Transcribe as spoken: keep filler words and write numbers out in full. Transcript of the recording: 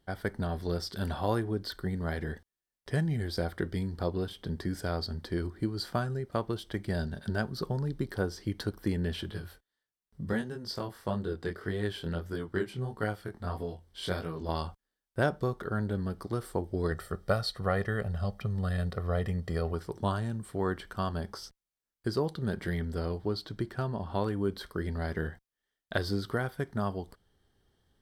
graphic novelist, and Hollywood screenwriter. Ten years after being published in two thousand two, he was finally published again, and that was only because he took the initiative. Brandon self-funded the creation of the original graphic novel, Shadow Law. That book earned him a Glyph Award for Best Writer and helped him land a writing deal with Lion Forge Comics. His ultimate dream, though, was to become a Hollywood screenwriter. As his graphic novel